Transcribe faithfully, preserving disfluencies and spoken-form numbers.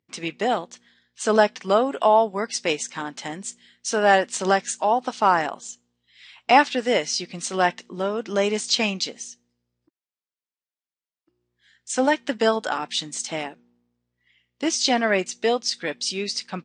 To be built, select Load All Workspace Contents so that it selects all the files. After this, you can select Load Latest Changes. Select the Build Options tab. This generates build scripts used to compile